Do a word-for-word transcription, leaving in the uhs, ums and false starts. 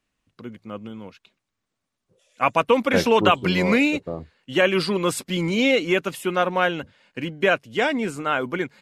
прыгать на одной ножке. А потом пришло, да, блины, это... я лежу на спине, и это все нормально. Ребят, я не знаю, блин,